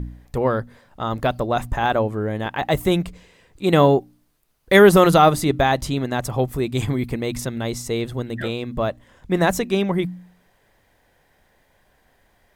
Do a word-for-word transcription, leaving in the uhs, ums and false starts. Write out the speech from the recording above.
door, um, got the left pad over. And I, I think, you know, Arizona's obviously a bad team, and that's a, hopefully a game where you can make some nice saves, win the yep. game. But, I mean, that's a game where he